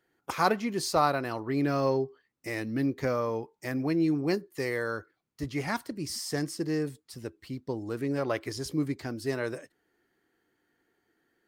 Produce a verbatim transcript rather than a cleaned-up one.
how did you decide on El Reno and Minco? And when you went there, did you have to be sensitive to the people living there? Like, as this movie comes in, are they,